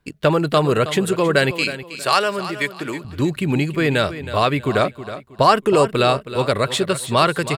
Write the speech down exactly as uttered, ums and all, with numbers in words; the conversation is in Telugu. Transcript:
తమను తాము రక్షించుకోవడానికి చాలా మంది వ్యక్తులు దూకి మునిగిపోయిన బావి కూడా పార్కు లోపల ఒక రక్షిత స్మారక చిహ్నం.